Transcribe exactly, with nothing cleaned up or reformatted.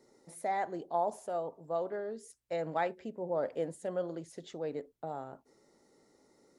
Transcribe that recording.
Sadly, also voters and white people who are in similarly situated uh,